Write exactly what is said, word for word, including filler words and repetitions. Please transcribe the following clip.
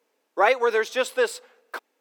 right? Where there's just this